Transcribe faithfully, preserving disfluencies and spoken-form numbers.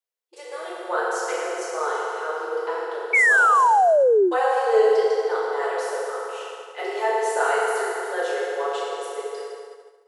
He did not at once make up his mind how he would act on this last. While he lived, it did not matter so much, and he had besides a certain pleasure in watching his victim.